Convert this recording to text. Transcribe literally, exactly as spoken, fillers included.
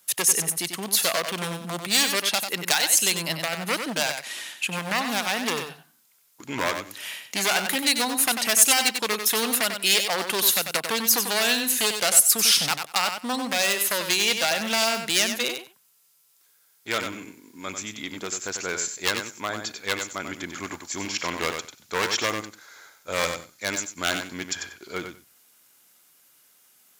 des Instituts für Automobilwirtschaft in Geislingen in Baden-Württemberg. Schönen guten Morgen, Herr Reindl. Guten Morgen. Diese Ankündigung von Tesla, die Produktion von E-Autos verdoppeln zu wollen, führt das zu Schnappatmung bei V W, Daimler, B M W? Ja, man sieht eben, dass Tesla es ernst meint, ernst meint mit dem Produktionsstandort Deutschland, äh, ernst meint mit äh,